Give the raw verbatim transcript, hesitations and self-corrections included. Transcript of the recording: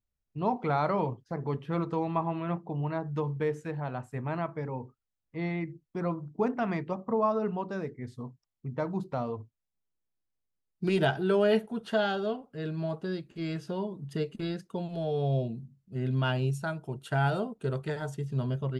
No, claro, sancocho lo tomo más o menos como unas dos veces a la semana, pero, eh, pero cuéntame, ¿tú has probado el mote de queso? ¿Y te ha gustado? Mira, lo he escuchado, el mote de queso, sé que es como el maíz sancochado, creo que es así, si no me corrijo.